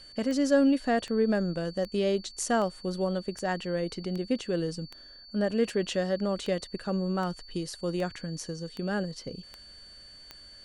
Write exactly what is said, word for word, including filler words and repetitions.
Yet it is only fair to remember that the age itself was one of exaggerated individualism, and that literature had not yet become a mouthpiece for the utterances of humanity.